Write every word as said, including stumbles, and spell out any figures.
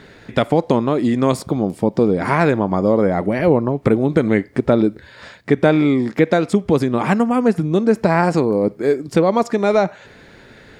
Esta foto, ¿no? Y no es como foto de, ah, de mamador, de a huevo, ¿no? Pregúntenme qué tal, qué tal, qué tal supo, sino, ah, no mames, ¿dónde estás? O, eh, se va más que nada